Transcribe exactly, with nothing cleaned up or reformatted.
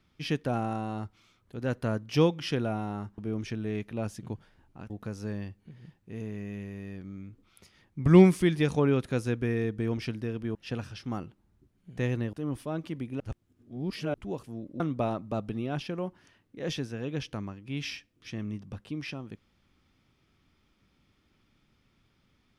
יש את ה... אתה יודע, את הג'וג של ה... ביום של קלאסיקו. הוא כזה... בלומפילד יכול להיות כזה ביום של דרבי של החשמל. טרנר. טרנר פרנקי בגלל... הוא שטוח, והוא בבנייה שלו, יש איזה רגע שאתה מרגיש שהם נדבקים שם ו...